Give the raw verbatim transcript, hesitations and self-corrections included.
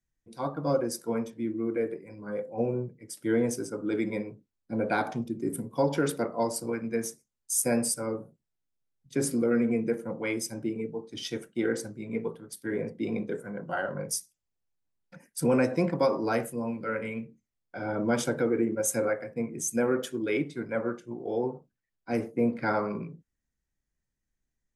talk about is going to be rooted in my own experiences of living in and adapting to different cultures, but also in this sense of just learning in different ways and being able to shift gears and being able to experience being in different environments. So when I think about lifelong learning, uh, much like Averima said, like I think it's never too late, you're never too old. I think um,